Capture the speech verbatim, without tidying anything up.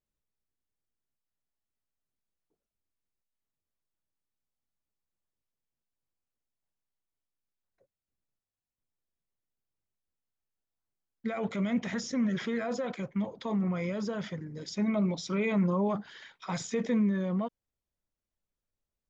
لا، وكمان تحس ان الفيل الازرق كانت نقطة مميزة في السينما المصرية، ان هو حسيت ان